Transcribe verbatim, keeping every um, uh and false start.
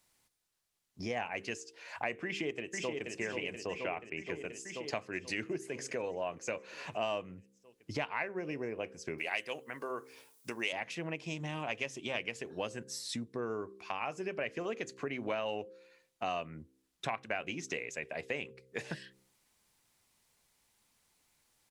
Yeah, I just I appreciate that it still can scare me and still shock me because it's still tougher to do as things go along. So, um, yeah, I really, really like this movie. I don't remember the reaction when it came out. I guess, yeah, I guess it wasn't super positive, but I feel like it's pretty well um, talked about these days, I, I think.